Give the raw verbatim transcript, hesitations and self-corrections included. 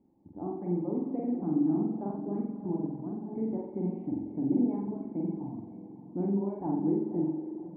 offering low fares on non-stop flights to more than one hundred destinations from Minneapolis, Saint Paul. Learn more about routes and